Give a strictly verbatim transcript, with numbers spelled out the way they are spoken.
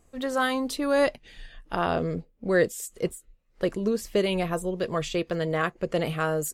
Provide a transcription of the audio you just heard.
design to it, um, where it's it's like loose fitting. It has a little bit more shape in the neck, but then it has